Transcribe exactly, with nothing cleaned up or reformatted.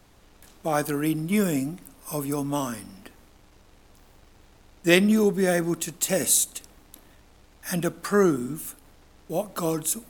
by the renewing of your mind. Then you will be able to test and approve what God's